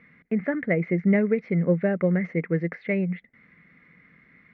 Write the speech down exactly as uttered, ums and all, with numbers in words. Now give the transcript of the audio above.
In some places, no written or verbal message was exchanged.